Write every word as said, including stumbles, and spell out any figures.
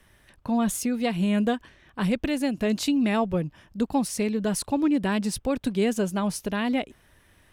com a Silvia Renda, a representante em Melbourne do Conselho das Comunidades Portuguesas na Austrália